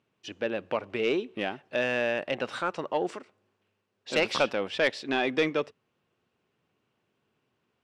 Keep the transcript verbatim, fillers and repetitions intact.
Ze bellen Barbé. Ja. Uh, en dat gaat dan over seks? Het gaat over seks. Nou, ik denk dat